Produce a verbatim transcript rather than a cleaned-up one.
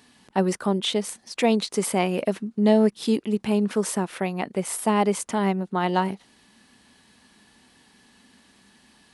I was conscious, strange to say, of no acutely painful suffering at this saddest time of my life.